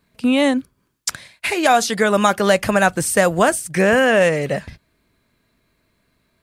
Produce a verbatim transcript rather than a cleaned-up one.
In. Hey y'all, it's your girl Immaculate coming out the set. What's good?